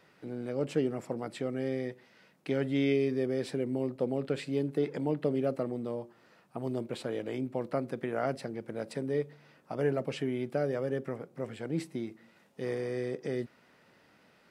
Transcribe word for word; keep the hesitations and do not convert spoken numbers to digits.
nel negozio, in una formazione che oggi deve essere molto, molto esigente e molto mirata al mondo, al mondo empresariale. È importante per i ragazzi, anche per le aziende, avere la possibilità di avere professionisti eh, eh,